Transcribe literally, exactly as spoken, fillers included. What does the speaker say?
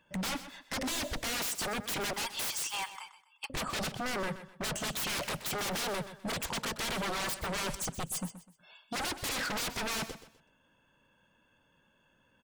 Да, когда я пытаюсь тянуть чемодан эффициента, и приходит мама, в отличие от чемодана, в ручку которого я успеваю вцепиться. Его перехватывает